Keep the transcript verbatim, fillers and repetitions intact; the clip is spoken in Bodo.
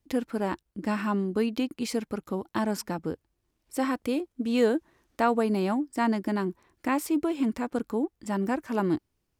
भक्तोफोरा गाहाम वैदिक इसोरफोरखौ आरज गाबो, जाहाथे बियो दावबायनायाव जानो गोनां गासैबो हेंथाफोरखौ जानगार खालामो।